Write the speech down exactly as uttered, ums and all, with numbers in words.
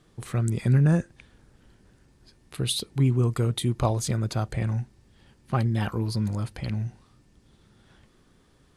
from the internet. First, we will go to policy on the top panel, find N A T rules on the left panel.